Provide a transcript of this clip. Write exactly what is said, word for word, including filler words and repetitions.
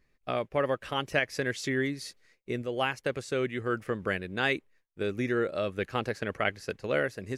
uh, part of our Contact Center series. In the last episode, you heard from Brandon Knight, the leader of the Contact Center practice at Telarus, and his